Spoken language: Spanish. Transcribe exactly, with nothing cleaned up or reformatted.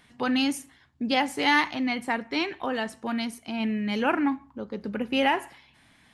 Pones ya sea en el sartén o las pones en el horno, lo que tú prefieras.